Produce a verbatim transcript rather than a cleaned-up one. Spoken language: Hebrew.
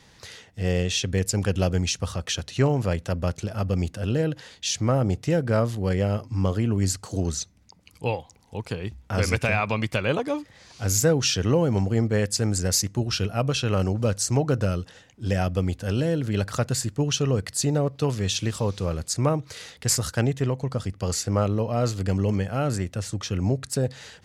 שבעצם גדלה במשפחה קשת יום, והייתה בת לאבא מתעלל. שמה האמיתי אגב, הוא היה מארי לואיז קרוז. או, אוקיי. באמת היה אבא מתעלל אגב? אז זהו שלא, הם אומרים בעצם, זה הסיפור של אבא שלנו, הוא בעצמו גדל לאבא מתעלל, והיא לקחה את הסיפור שלו, הקצינה אותו והשליחה אותו על עצמה. כשחקנית היא לא כל כך התפרסמה לא אז וגם לא מאז, היא הייתה סוג של מוקצה,